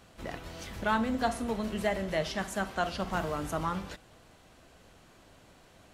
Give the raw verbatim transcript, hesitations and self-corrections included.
Ramin Qasımovun üzərində şəxsi axtarış aparılan zaman